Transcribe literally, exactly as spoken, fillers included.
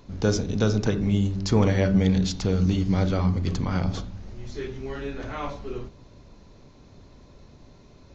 It doesn't, it doesn't take me two and a half minutes to leave my job and get to my house. You said you weren't in the house, but a